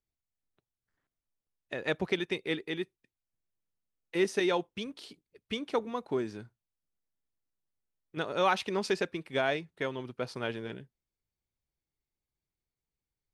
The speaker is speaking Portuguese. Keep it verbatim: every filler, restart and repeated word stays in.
É, é porque ele tem. Ele, ele, esse aí é o Pink. Pink alguma coisa. Não, eu acho que não sei se é Pink Guy, que é o nome do personagem dele.